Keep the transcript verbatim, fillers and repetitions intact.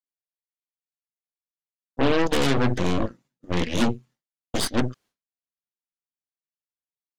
Will they ever be really, isn't it?